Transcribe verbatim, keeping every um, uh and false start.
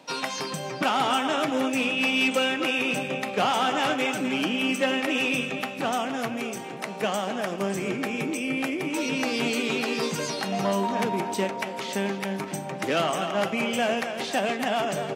ప్రాణము నీవని గానమే నీదని ప్రాణమే గానమని మౌన విచక్షణ ధ్యాన విలక్షణ